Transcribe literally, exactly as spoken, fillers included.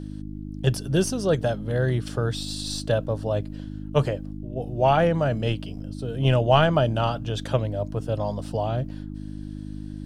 it's this is like that very first step of like, okay, wh- why am I making this? Uh, you know, why am I not just coming up with it on the fly?